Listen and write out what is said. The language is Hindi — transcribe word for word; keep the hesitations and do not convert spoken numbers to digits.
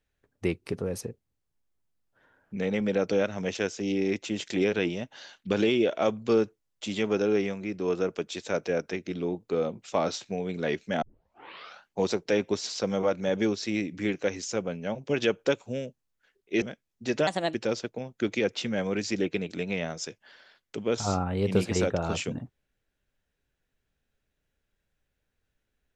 देख के तो ऐसे। नहीं नहीं, मेरा तो यार हमेशा से ये चीज क्लियर रही है। भले ही अब चीजें बदल गई होंगी दो हज़ार पच्चीस आते आते, कि लोग फास्ट मूविंग लाइफ में आ- हो सकता है कुछ समय बाद मैं भी उसी भीड़ का हिस्सा बन जाऊं, पर जब तक हूं इसमें जितना समय। बिता सकूं, क्योंकि अच्छी मेमोरीज ही लेके निकलेंगे यहाँ से। तो बस हाँ ये तो इन्हीं के सही साथ कहा खुश हूं। आपने।